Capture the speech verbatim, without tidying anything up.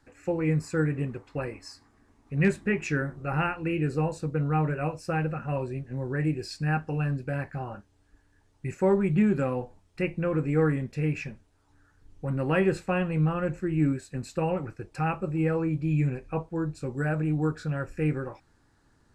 fully inserted into place. In this picture, the hot lead has also been routed outside of the housing and we're ready to snap the lens back on. Before we do though, take note of the orientation. When the light is finally mounted for use, install it with the top of the L E D unit upward so gravity works in our favor.